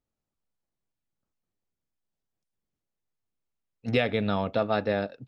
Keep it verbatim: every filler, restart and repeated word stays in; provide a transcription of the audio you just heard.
Ja, genau, da war der